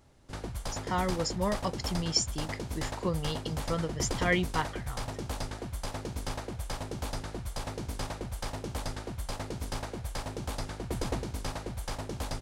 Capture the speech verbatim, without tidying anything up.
Star was more optimistic, with Kumi in front of a starry background.